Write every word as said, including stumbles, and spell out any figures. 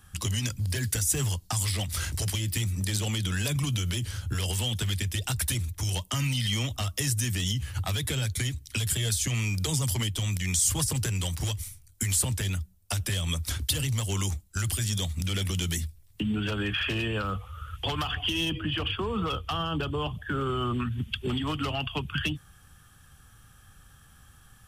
commune Delta-Sèvres-Argent. Propriété désormais de l'Aglo de B, leur vente avait été actée pour un million à S D V I, avec à la clé la création dans un premier temps d'une soixantaine d'emplois, une centaine à terme. Pierre-Yves Marollo, le président de l'Aglo de B. Il nous avait fait euh, remarquer plusieurs choses. Un, d'abord que au niveau de leur entreprise,